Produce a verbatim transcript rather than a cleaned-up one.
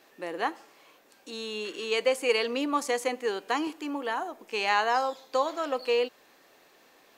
¿verdad? Y, y es decir, él mismo se ha sentido tan estimulado que ha dado todo lo que él